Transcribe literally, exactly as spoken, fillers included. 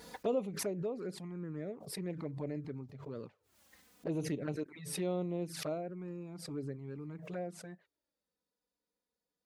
Path of Exile dos es un M M O sin el componente multijugador. Es decir, haces misiones, farmeas, subes de nivel una clase.